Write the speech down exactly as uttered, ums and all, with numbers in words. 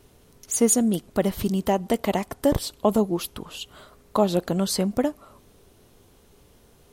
S'és amic per afinitat de caràcters o de gustos, cosa que no sempre